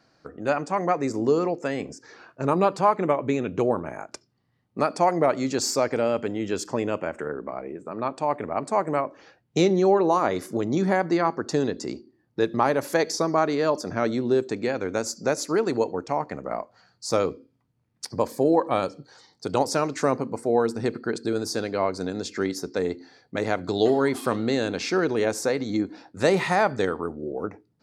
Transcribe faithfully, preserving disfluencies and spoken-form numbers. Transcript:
I'm talking about these little things. And I'm not talking about being a doormat. I'm not talking about you just suck it up and you just clean up after everybody. I'm not talking about, I'm talking about in your life, when you have the opportunity that might affect somebody else and how you live together, that's, that's really what we're talking about. So before, uh, so don't sound a trumpet before as the hypocrites do in the synagogues and in the streets, that they may have glory from men. Assuredly, I say to you, they have their reward.